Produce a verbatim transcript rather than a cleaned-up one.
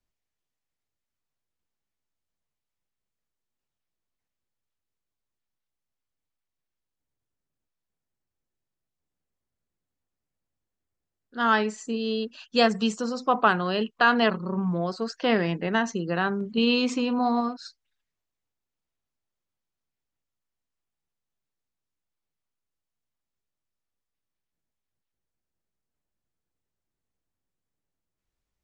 Ay, sí. ¿Y has visto esos Papá Noel tan hermosos que venden así grandísimos?